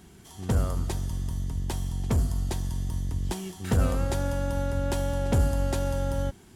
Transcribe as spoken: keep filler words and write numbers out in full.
numb, numb.